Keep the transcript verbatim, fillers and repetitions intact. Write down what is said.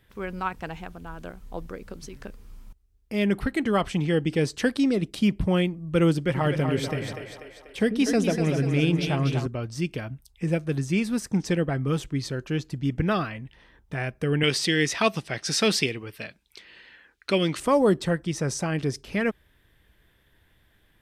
we're not going to have another outbreak of Zika. And a quick interruption here because Turkey made a key point, but it was a bit hard to understand. Turkey says that one of the main challenges about Zika is that the disease was considered by most researchers to be benign, that there were no serious health effects associated with it. Going forward, Turkey says scientists can't